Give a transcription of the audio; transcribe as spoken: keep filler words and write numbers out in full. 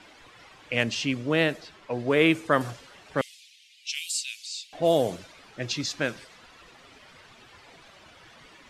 and she went away from, from Joseph's home, and she spent